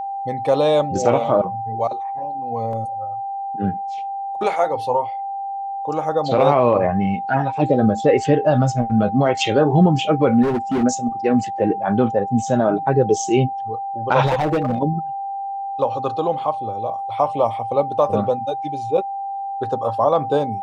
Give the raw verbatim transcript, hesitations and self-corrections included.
من كلام و... بصراحة. والحان وكل مم. حاجه بصراحه. كل حاجه بصراحة مميزه. اه يعني أحلى حاجة لما تلاقي فرقة مثلا مجموعة شباب وهم مش أكبر مننا بكتير، مثلا ممكن تلاقيهم في التل... عندهم ثلاثين سنة ولا حاجة، بس إيه أحلى وبالاخص حاجة إن كمان هم. لو حضرت لهم حفله، لا الحفله الحفلات بتاعت اه البندات دي بالذات بتبقى في عالم تاني.